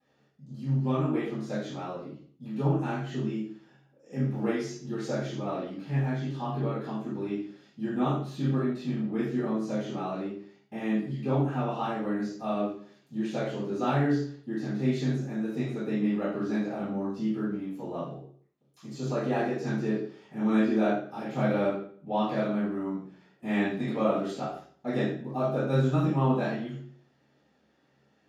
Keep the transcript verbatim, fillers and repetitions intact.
You run away from sexuality. You don't actually embrace your sexuality. You can't actually talk about it comfortably. You're not super in tune with your own sexuality, and you don't have a high awareness of your sexual desires, your temptations, and the things that they may represent at a more deeper, meaningful level. It's just like, yeah, I get tempted, and when I do that, I try to walk out of my room and think about other stuff. Again, uh, th- there's nothing wrong with that. You